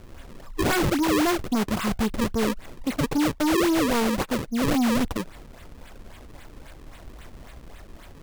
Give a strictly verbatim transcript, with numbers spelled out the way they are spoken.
Possibly most never happy people is to be only around with you and little.